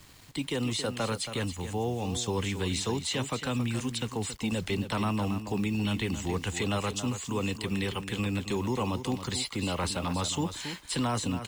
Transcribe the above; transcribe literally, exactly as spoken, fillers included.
Tika no isy ataratsika ny vaovao amin'izao hariva izao tsy afaka mirotsaka ho fidiana be ny tanàna amin'ny kominina Andrenivohitra Fianarantsoa ny filohan'ny anty amin'ny era-pirenena teo aloha Ramatoa Kristina Razanamasoa tsy nahazo ny